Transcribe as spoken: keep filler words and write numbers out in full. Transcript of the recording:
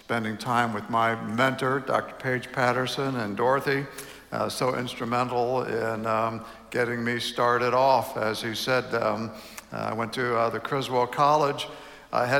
spending time with my mentor, Doctor Paige Patterson, and Dorothy, uh, so instrumental in um, getting me started off. As you said, um, I went to uh, the Criswell College. I had